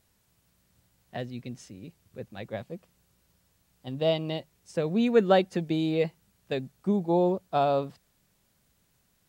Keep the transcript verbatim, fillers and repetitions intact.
as you can see with my graphic. And then, so we would like to be the Google of